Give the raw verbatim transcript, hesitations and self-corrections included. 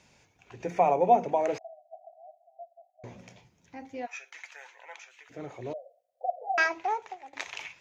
بتلف على بابا. طب اقرا هات يلا. مش هديك تاني، انا مش هديك تاني خلاص.